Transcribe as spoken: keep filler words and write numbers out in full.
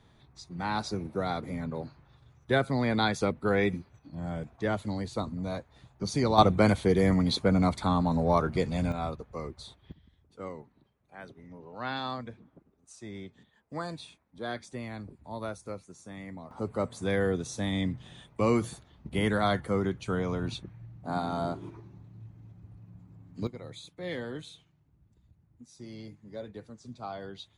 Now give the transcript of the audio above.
This massive grab handle. Definitely a nice upgrade. Uh, definitely something that you'll see a lot of benefit in when you spend enough time on the water getting in and out of the boats. So as we move around, let's see, winch, jack stand, all that stuff's the same. Our hookups there are the same. Both Gator Hide coated trailers. Uh, look at our spares. Let's see, we got a difference in tires.